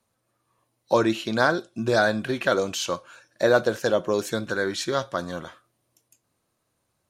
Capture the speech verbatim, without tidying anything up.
Original de Enrique Alonso, es la tercera producción televisiva española.